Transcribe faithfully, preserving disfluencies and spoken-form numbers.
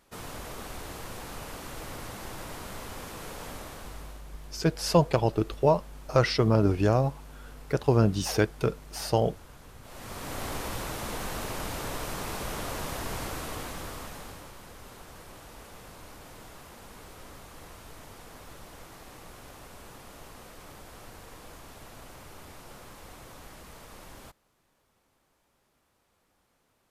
sept cent quarante-trois A chemin de Viard, quatre-vingt-dix-sept, cent.